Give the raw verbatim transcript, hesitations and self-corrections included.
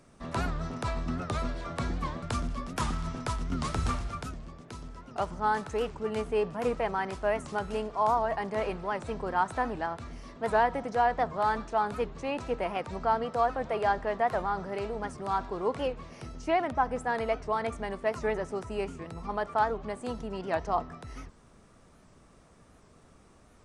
Afghan trade खुलने से बड़े पैमाने पर स्मगलिंग और अंडर इनवॉइसिंग को रास्ता मिला। वजारत तिजारत अफगान ट्रांजिट ट्रेड के तहत मुकामी तौर पर तैयार करदा तमाम घरेलू मसनूआत को रोके। Chairman Pakistan electronics manufacturers association Mohammad Farooq Naseem की मीडिया टॉक।